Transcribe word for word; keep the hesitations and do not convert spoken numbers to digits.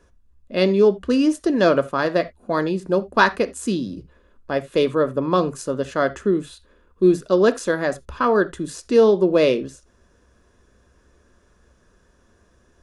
And you'll please to notify that Corny's no quack at sea, by favor of the monks of the Chartreuse, whose elixir has power to still the waves.